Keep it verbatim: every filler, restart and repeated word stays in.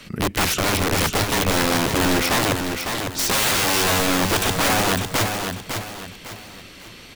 Et puis je pense qu'il y a une chose, c'est